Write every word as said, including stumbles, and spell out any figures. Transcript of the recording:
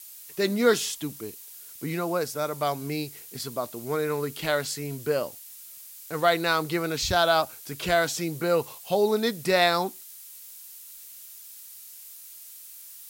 then you're stupid. But you know what? It's not about me. It's about the one and only Kerosene Bill. And right now I'm giving a shout out to Kerosene Bill, holding it down.